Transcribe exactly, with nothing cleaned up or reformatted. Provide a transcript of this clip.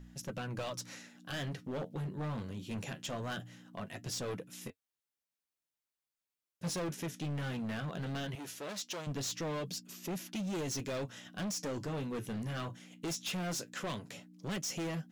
Mister Bangart, and What Went Wrong. You can catch all that on episode fi- episode fifty-nine now, and a man who first joined the Strawbs fifty years ago and still going with them now is Chas Cronk. Let's hear